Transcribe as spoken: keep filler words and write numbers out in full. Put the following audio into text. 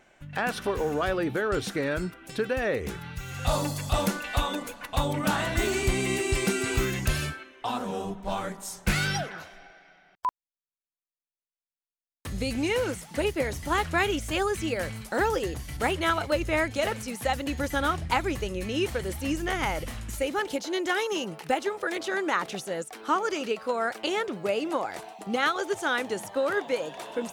Ask for O'Reilly VeriScan today. Oh, oh, oh, O'Reilly Auto Parts. Big news! Wayfair's Black Friday sale is here, early. Right now at Wayfair, get up to seventy percent off everything you need for the season ahead. Save on kitchen and dining, bedroom furniture and mattresses, holiday decor, and way more. Now is the time to score big from